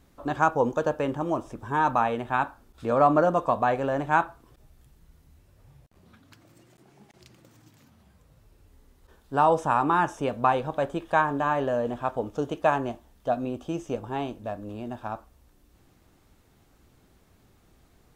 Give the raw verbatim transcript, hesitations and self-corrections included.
นะครับผมก็จะเป็นทั้งหมดสิบห้าใบนะครับเดี๋ยวเรามาเริ่มประกอบใบกันเลยนะครับเราสามารถเสียบใบเข้าไปที่ก้านได้เลยนะครับผมซึ่งที่ก้านเนี่ยจะมีที่เสียบให้แบบนี้นะครับ